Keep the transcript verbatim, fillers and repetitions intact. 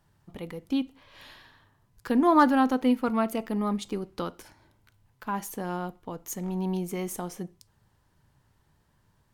pregătit, că nu am adunat toată informația, că nu am știut tot, ca să pot să minimizez sau să